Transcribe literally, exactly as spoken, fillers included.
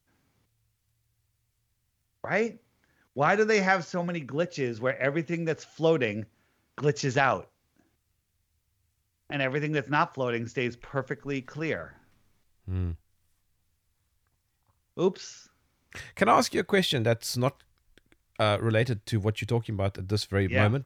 Right? Why do they have so many glitches where everything that's floating glitches out and everything that's not floating stays perfectly clear? Hmm. Oops. Can I ask you a question that's not uh, related to what you're talking about at this very yeah. moment,